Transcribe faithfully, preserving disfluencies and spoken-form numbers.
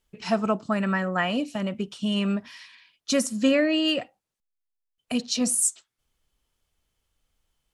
pivotal point in my life. And it became just very, it just,